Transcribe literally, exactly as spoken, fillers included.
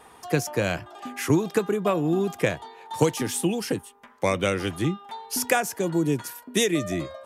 Сказка, шутка-прибаутка. Хочешь слушать? Подожди, сказка будет впереди.